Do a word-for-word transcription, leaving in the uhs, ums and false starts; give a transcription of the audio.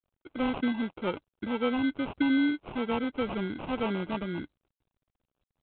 राजमहलखौ भगवान कृष्णनि सावगारिफोरजों साजायनाय जादोंमोन।